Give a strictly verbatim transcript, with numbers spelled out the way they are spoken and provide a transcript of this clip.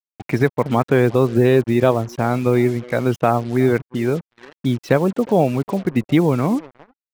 que ese formato de dos D, de ir avanzando, ir brincando, estaba muy divertido y se ha vuelto como muy competitivo, ¿no?